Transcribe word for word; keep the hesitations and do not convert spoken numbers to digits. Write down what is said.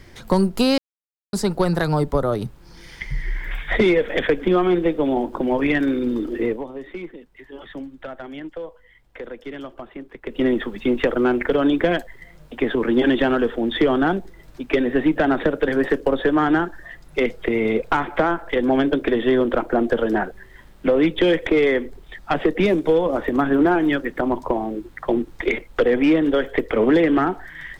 ¿Con qué se encuentran hoy por hoy? Sí, efectivamente, como, como bien eh, vos decís, es un tratamiento que requieren los pacientes que tienen insuficiencia renal crónica y que sus riñones ya no le funcionan y que necesitan hacer tres veces por semana este, hasta el momento en que les llegue un trasplante renal. Lo dicho es que hace tiempo, hace más de un año que estamos con, con eh, previendo este problema